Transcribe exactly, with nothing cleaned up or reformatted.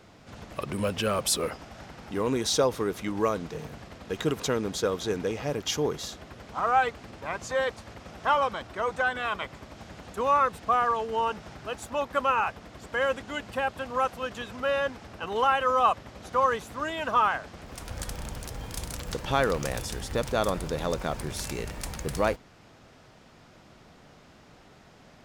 I'll do my job, sir. You're only a selfer if you run, Dan. They could have turned themselves in. They had a choice. All right, that's it. Element, go dynamic. To arms, Pyro One. Let's smoke them out. Spare the good Captain Rutledge's men and light her up. Stories three and higher. The Pyromancer stepped out onto the helicopter's skid. The bright